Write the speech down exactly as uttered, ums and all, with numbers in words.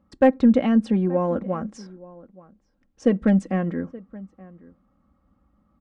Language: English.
Expect him to answer you all at once, said Prince Andrew.